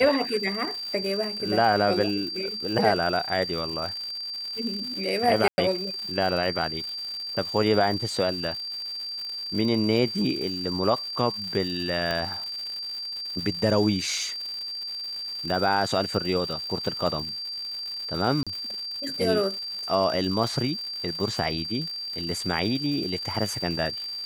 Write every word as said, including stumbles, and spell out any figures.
جايبها كده، ها انت جايبها كده لا لا والله بال جايبها لا كده. لا لا عادي والله. جايبها عيب كده عليك. والله. لا لا لا، عيب عليك. طب خدي بقى انت السؤال ده. مين النادي اللي ملقب بال بالدراويش؟ ده بقى سؤال في الرياضة، في كرة القدم. تمام. في ال... اختيارات. اه المصري، البورسعيدي، الاسماعيلي، الاتحاد السكندري.